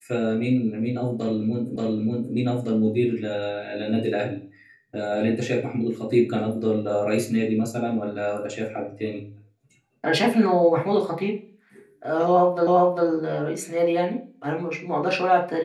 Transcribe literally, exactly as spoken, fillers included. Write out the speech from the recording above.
فمين مين أفضل من مين أفضل مدير ل- للنادي الأهلي؟ آه، هل أنت شايف محمود الخطيب كان أفضل رئيس نادي مثلا، ولا ولا شايف حد تاني؟ انا شايف انه محمود الخطيب آه، هو افضل هو افضل آه، رئيس نادي. يعني انا مش ما اقدرش اقول على التاريخ